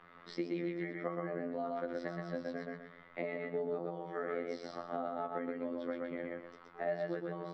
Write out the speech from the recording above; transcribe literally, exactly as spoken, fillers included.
C D reprogramming block for the sound sensor, and we'll go over its uh, operating modes right here. As with most